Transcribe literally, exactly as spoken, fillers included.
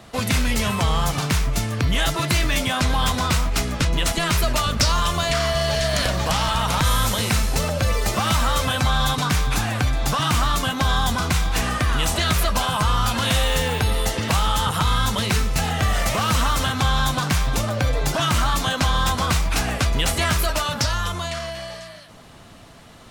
Буди меня, мама, не буди меня, мама. Мне снятся Багамы, Багамы, Багамы, мама, Багамы, мама. Мне снятся Багамы, Багамы, Багамы, мама, Багамы, мама. Мне снятся Багамы.